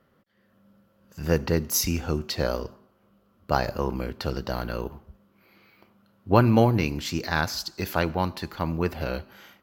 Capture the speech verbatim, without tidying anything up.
The Dead Sea Hotel by Omer Toledano. One morning she asked if I want to come with her